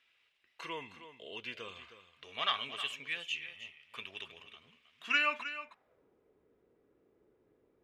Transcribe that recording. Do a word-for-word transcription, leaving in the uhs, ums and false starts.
그럼 어디다? 너만 아는 곳에 숨겨야지. 그 누구도 모르는. 그래요, 그래요.